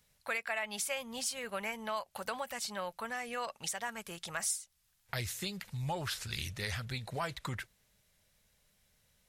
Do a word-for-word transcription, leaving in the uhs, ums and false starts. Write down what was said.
これからにせんにじゅうごねんの子どもたちの行いを見定めていきます。I think mostly they have been quite good